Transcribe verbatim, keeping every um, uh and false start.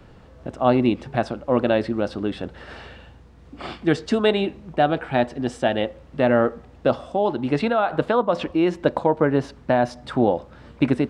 That's all you need to pass an organizing resolution. There's too many Democrats in the Senate that are beholden, because you know the filibuster is the corporatist best tool because it